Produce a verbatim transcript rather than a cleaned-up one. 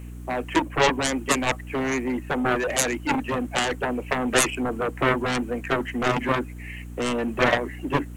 uh, two programs get an opportunity, somebody that had a huge impact on the foundation of their programs and Coach Madras, and uh, just